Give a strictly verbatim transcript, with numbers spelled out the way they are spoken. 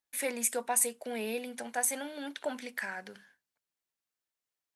feliz que eu passei com ele, então tá sendo muito complicado.